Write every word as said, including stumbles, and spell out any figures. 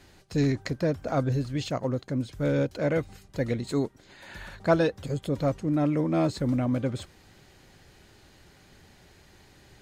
ትክተት ኣብ ህዝቢ ሻቅሎት ከም ዝፈጠረ ተገሊጹ ካልእ ትሕዝቶታት እውን ኣለውና ሰሙና መደብ